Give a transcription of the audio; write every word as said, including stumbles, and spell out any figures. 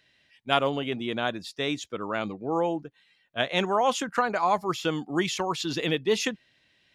not only in the United States, but around the world. Uh, and we're also trying to offer some resources in addition.